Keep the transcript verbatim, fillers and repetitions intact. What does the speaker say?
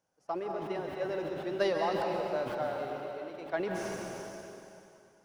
சமீபத்திய தேர்தலுக்கு பிந்தைய வாக்கு எண்ணிக்கை கணிப்பு